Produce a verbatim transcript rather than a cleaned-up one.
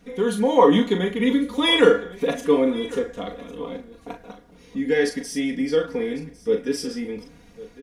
There's more. You can make it even cleaner. That's going to the TikTok, by the way. You guys could see these are clean, but this is even